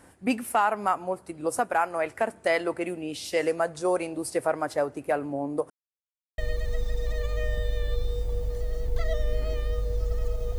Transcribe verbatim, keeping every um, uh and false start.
Big Pharma, molti lo sapranno, è il cartello che riunisce le maggiori industrie farmaceutiche al mondo.